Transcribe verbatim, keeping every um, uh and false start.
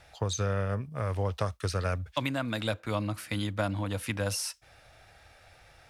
hoz voltak közelebb. Ami nem meglepő annak fényében, hogy a Fidesz